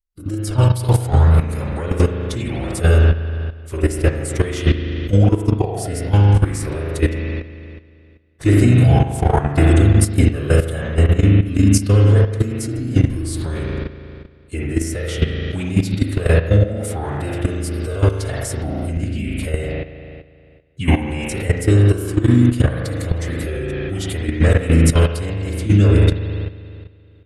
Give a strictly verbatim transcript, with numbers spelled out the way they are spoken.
The types of farming come relevant to your return. For this demonstration, all of the boxes are pre-selected. Clicking on Farm Dividends in the left-hand menu leads directly to the input screen. In this section, we need to declare all foreign dividends that are taxable in the U K. You will need to enter the three character country code, which can be manually typed in if you know it.